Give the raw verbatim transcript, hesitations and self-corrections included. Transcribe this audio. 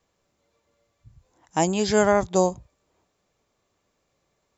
они жерардо